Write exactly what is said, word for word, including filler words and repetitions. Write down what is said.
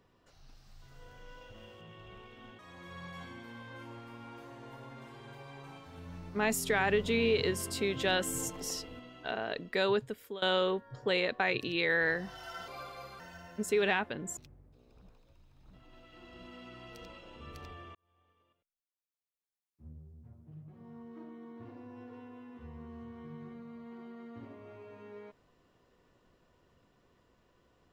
My strategy is to just uh, go with the flow, play it by ear, and see what happens.